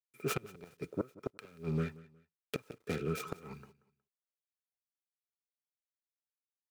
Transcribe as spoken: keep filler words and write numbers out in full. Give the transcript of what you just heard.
στους αναγκαστικούς που κάνουμε κάθε τέλος χρόνου.